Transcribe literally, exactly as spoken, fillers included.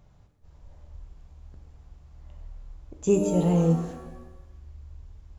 дети рэйв